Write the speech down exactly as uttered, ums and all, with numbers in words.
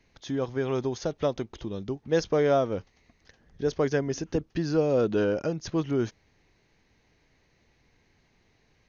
Tu lui revires le dos, ça te plante un couteau dans le dos. Mais c'est pas grave. J'espère que vous avez aimé cet épisode. Un petit pouce bleu.